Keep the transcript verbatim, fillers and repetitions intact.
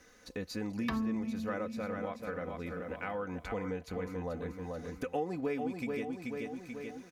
It's in Leavesden, which is right outside of Watford, I believe, an hour and twenty minutes away from London. The only way we could get